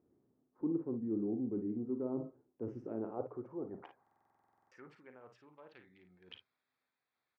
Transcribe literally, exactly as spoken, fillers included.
Funde von Biologen belegen sogar, dass es eine Art Kultur gibt, die von Generation zu Generation weitergegeben wird.